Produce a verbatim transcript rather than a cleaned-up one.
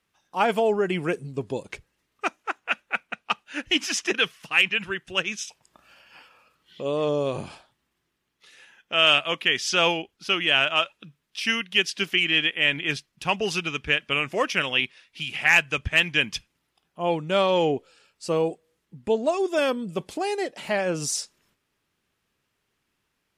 I've already written the book. He just did a find and replace. Uh, uh okay, so so yeah, uh, Chewd gets defeated and is tumbles into the pit, but unfortunately, he had the pendant. Oh no. So below them, the planet has